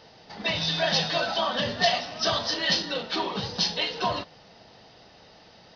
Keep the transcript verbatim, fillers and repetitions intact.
Makes the pressure cuts on his back, Johnson is the coolest. It's gonna